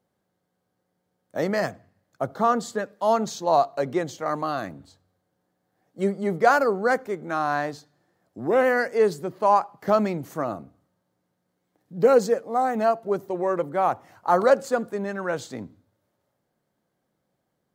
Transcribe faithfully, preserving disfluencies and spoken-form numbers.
Amen. A constant onslaught against our minds. You, you've got to recognize, where is the thought coming from? Does it line up with the Word of God? I read something interesting.